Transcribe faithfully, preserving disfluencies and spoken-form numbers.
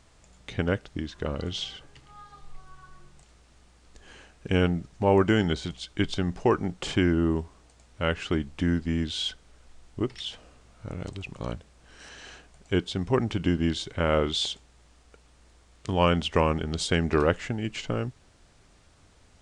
connect these guys. And while we're doing this, it's it's important to actually do these. Whoops, how did I lose my line? It's important to do these as lines drawn in the same direction each time.